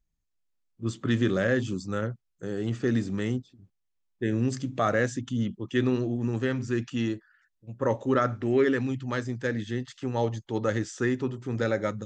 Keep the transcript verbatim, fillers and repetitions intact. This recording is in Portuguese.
dos privilégios, né? É, infelizmente, tem uns que parece que, porque não, não vamos dizer que um procurador ele é muito mais inteligente que um auditor da Receita ou do que um delegado da